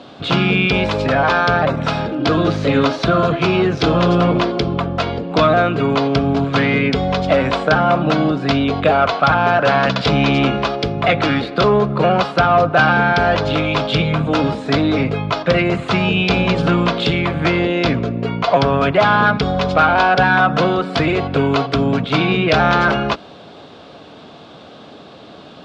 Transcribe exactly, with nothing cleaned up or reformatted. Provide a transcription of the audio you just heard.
notícias do seu sorriso quando vê essa música para ti. É que eu estou com saudade de você, preciso te ver, olhar para você todo dia.